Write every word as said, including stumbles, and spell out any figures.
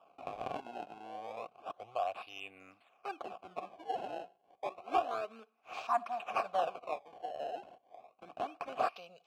Martin. Fantastische Welt. Und endlich stehen